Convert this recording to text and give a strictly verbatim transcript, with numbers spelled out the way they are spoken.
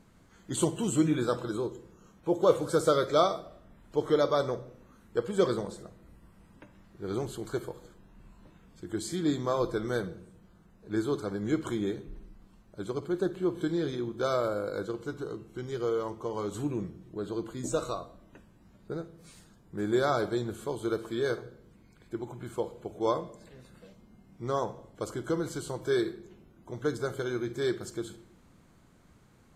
Ils sont tous venus les uns après les autres. Pourquoi il faut que ça s'arrête là? Pour que là-bas, non. Il y a plusieurs raisons à cela. Des raisons qui sont très fortes. C'est que si les Imaot elles-mêmes, les autres avaient mieux prié, elles auraient peut-être pu obtenir Yehuda, elles auraient peut-être obtenir encore Zvouloun, ou elles auraient pris Issachar. Mais Léa avait une force de la prière qui était beaucoup plus forte. Pourquoi? Non, parce que comme elle se sentait complexe d'infériorité, parce qu'elle